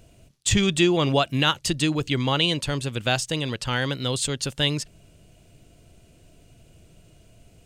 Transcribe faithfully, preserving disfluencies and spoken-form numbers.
to do and what not to do with your money in terms of investing and retirement and those sorts of things.